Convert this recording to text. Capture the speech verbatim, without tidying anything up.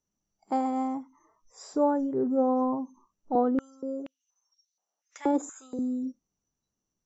è soilgo oli tesi